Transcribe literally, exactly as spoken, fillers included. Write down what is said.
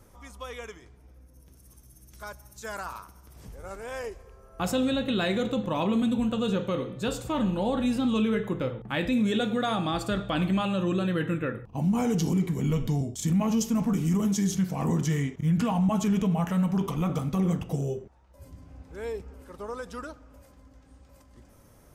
అసలు వీళ్ళకి లైగర్ తో ప్రాబ్లం ఎందుకు ఉంటుందో చెప్పారు. జస్ట్ ఫర్ నో రీజన్ లొల్లి పెట్టుకుంటారు. ఐ థింక్ వీళ్ళకి కూడా మాస్టర్ పనికి మాలిన రూల్ అని పెట్టుంటాడు. అమ్మాయిల జోలికి వెళ్ళొద్దు, సినిమా చూస్తున్నప్పుడు హీరోయిన్ సీన్స్ ని ఫార్వర్డ్ చేయి, ఇంట్లో అమ్మా చెల్లితో మాట్లాడినప్పుడు కళ్ళకు గంతలు కట్టుకో. చూడు